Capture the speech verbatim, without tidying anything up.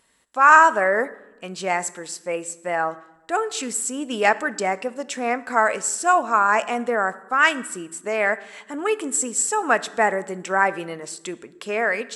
Father, and Jasper's face fell, don't you see the upper deck of the tram car is so high and there are fine seats there, and we can see so much better than driving in a stupid carriage.